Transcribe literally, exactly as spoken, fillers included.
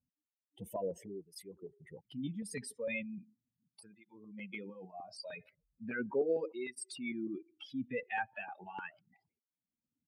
to follow through with the seal curve control. Can you just explain to the people who may be a little lost, like their goal is to keep it at that line,